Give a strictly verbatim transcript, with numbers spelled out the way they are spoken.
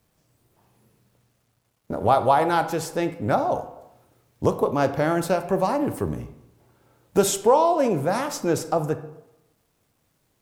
Now, why, why not just think, no, look what my parents have provided for me. The sprawling vastness of the